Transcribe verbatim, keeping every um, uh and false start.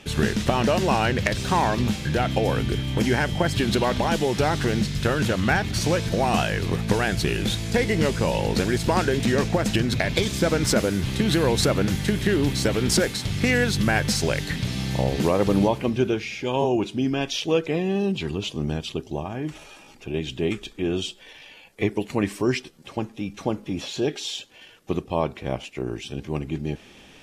Found online at carm dot org. When you have questions about Bible doctrines, turn to Matt Slick Live for answers. Taking your calls and responding to your questions at eight seven seven, two oh seven, two two seven six. Here's Matt Slick. All right, everyone, welcome to the show. It's me, Matt Slick, and you're listening to Matt Slick Live. Today's date is April twenty-first, twenty twenty-six for the podcasters. And if you want to give me a